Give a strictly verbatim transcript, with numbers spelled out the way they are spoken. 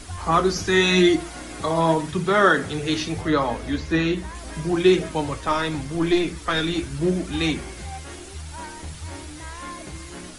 How to say um, to burn in Haitian Creole? You say boule one more time. Boule. Finally, boule.